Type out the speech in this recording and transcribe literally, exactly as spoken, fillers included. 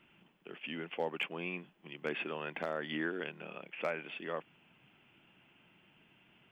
they're few and far between when you base it on an entire year, and uh, excited to see our